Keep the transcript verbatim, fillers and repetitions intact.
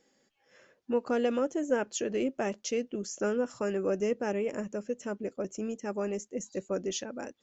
مکالمات ضبط شدهی بچه، دوستان و خانواده برای اهداف تبلیغاتی میتوانست استفاده شود